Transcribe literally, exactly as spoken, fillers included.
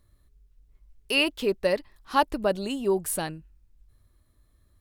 ਇਹ ਖੇਤਰ ਹੱਥਬਦਲੀ ਯੋਗ ਸਨ।